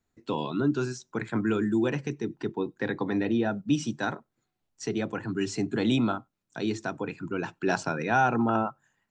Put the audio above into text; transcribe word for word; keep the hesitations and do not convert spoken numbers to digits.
todo, ¿no? Entonces, por ejemplo, lugares que te, que po- te recomendaría visitar sería, por ejemplo, el centro de Lima. Ahí está, por ejemplo, las plazas de Arma,